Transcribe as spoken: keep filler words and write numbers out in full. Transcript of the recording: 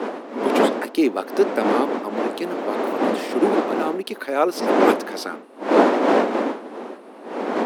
بہٕ چھُس اَکے وقتہٕ تمام عملہٕ کٮ۪ن وقفن ہُنٛد شروٗع بناونہٕ کہِ خیالہٕ سۭتۍ پتھ کھسان